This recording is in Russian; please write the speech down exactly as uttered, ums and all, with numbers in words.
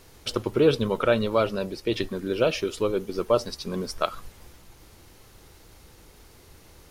что по-прежнему крайне важно обеспечить надлежащие условия безопасности на местах.